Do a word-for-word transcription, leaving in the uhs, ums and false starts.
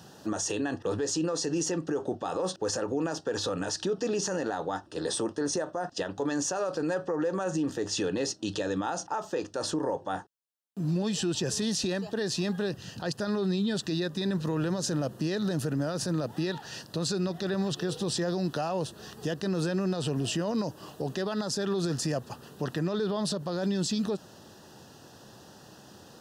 almacenan. Los vecinos se dicen preocupados, pues algunas personas que utilizan el agua que les surte el Ciapa ya han comenzado a tener problemas de infecciones y que además afecta su ropa. Muy sucia, sí, siempre, siempre. Ahí están los niños que ya tienen problemas en la piel, de enfermedades en la piel. Entonces no queremos que esto se haga un caos, ya que nos den una solución o, o qué van a hacer los del Ciapa, porque no les vamos a pagar ni un cinco.